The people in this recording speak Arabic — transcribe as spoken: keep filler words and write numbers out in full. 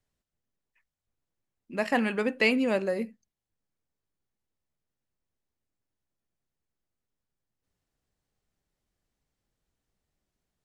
دخل من الباب التاني ولا ايه؟